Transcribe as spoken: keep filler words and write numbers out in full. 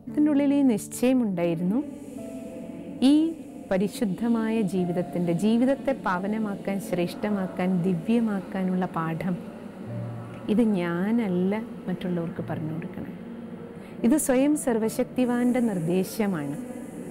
അതിൻ്റെ ഉള്ളിൽ ഈ നിശ്ചയമുണ്ടായിരുന്നു, ഈ പരിശുദ്ധമായ ജീവിതത്തിൻ്റെ ജീവിതത്തെ പാവനമാക്കാൻ, ശ്രേഷ്ഠമാക്കാൻ, ദിവ്യമാക്കാനുള്ള പാഠം ഇത് ഞാനല്ല മറ്റുള്ളവർക്ക് പറഞ്ഞു കൊടുക്കണം. ഇത് സ്വയം സർവശക്തിവാന്റെ നിർദ്ദേശമാണ്.